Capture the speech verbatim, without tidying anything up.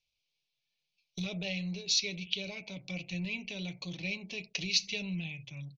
La band si è dichiarata appartenente alla corrente Christian metal.